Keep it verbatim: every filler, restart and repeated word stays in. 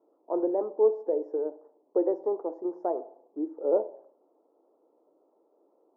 On the lamppost there is a pedestrian crossing sign with a